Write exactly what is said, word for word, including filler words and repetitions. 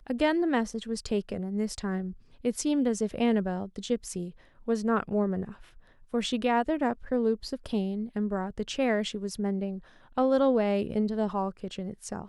Again the message was taken, and this time it seemed as if Annabel, the gypsy, was not warm enough, for she gathered up her loops of cane and brought the chair she was mending a little way into the hall kitchen itself.